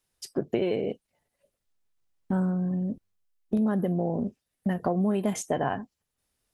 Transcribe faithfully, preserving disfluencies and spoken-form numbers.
しくて、うん、今でもなんか思い出したら